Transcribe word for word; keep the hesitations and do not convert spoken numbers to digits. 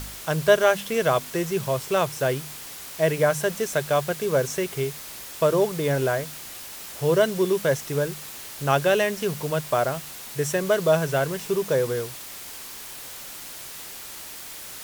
अंतर्राष्ट्रीय राबिते जी हौसला अफ़्ज़ाई ऐं रियासत जे सक़ाफ़ती वरिसे खे फ़रोग़ ॾियण लाइ होरनबुलु फेस्टीवल नागालैंड जी हुकूमत पारां डिसंबर ॿ हज़ार में शुरू कयो वियो।